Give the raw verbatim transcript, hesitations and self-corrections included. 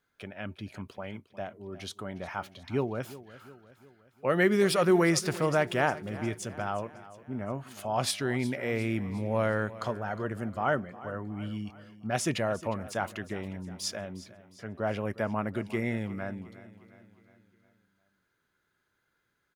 an empty complaint that we're just going to have to deal with. Or maybe there's other ways to fill that gap. Maybe it's about, you know, fostering a more collaborative environment where we message our opponents after games and congratulate them on a good game. And